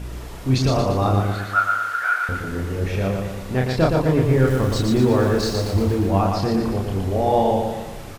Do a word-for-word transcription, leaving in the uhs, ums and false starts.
We still have a lot of the radio show. Next up, we're going to hear from some new artists like Willie Watson, Colton Wall,